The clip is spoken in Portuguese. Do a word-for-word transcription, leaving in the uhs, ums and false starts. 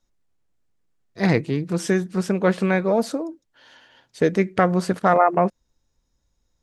É, que você, você não gosta do negócio, você tem que, pra você falar mal.